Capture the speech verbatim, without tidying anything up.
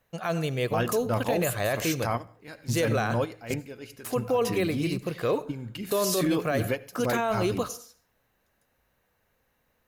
आंनि मेगनखौ फोथायनो हायाखैमोन जेब्ला फुटबल गेलेगिरिफोरखौ दन्दरनिफ्राय गोथाङै